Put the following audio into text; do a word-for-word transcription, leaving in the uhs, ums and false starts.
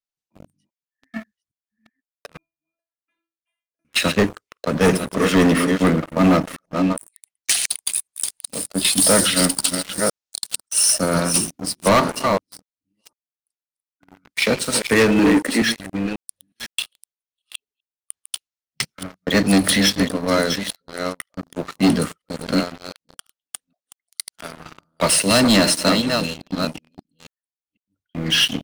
Человек попадает в окружение фривольных фанатов, да, но вот точно так же с, с Бахаусом общаться с преданными Кришной. Преданные Кришны бывают двух видов. Это послание оставленное от Кришны.